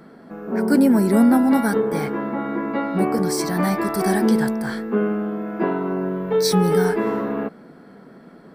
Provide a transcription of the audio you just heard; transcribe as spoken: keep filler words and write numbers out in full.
服にもいろんなものがあって、僕の知らないことだらけだった。君が